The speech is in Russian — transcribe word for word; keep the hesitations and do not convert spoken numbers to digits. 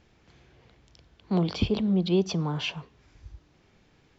мультфильм медведь и маша